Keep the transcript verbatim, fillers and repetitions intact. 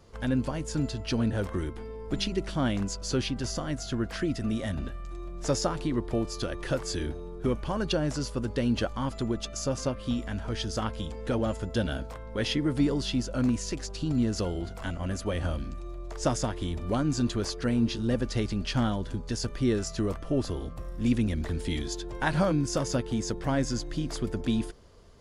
and invites him to join her group, which he declines, so she decides to retreat in the end. Sasaki reports to Akutsu, who apologizes for the danger, after which Sasaki and Hoshizaki go out for dinner, where she reveals she's only sixteen years old and on his way home. Sasaki runs into a strange levitating child who disappears through a portal, leaving him confused. At home, Sasaki surprises Peets with the beef